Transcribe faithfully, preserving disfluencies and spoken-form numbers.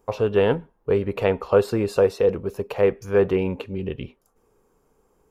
Rotterdam, where he became closely associated with the Cape Verdean community.